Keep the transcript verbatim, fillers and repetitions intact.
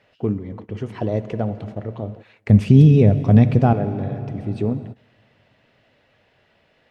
كله يعني كنت بشوف حلقات كده متفرقة. كان في قناة كده على التلفزيون.